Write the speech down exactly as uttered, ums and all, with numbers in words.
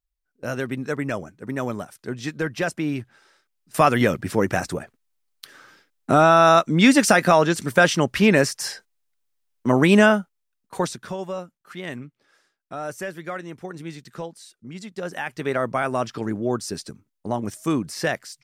Uh, there'd be there'd be no one. There'd be no one left. There'd, ju- there'd just be Father Yod before he passed away. Uh, music psychologist and professional pianist Marina Korsakova-Krien uh, says regarding the importance of music to cults, music does activate our biological reward system, along with food, sex,